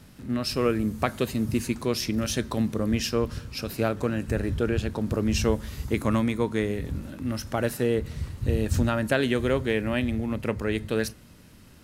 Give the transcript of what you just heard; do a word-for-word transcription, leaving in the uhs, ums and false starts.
no solo el impacto científico, sino ese compromiso social con el territorio, ese compromiso económico que nos parece eh, fundamental, y yo creo que no hay ningún otro proyecto de este